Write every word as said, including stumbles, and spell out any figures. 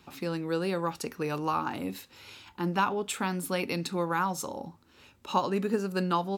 feeling really erotically alive, and that will translate into arousal, partly because of the novel